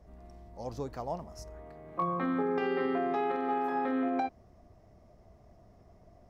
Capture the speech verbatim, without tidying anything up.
آرزوی کلان مستک.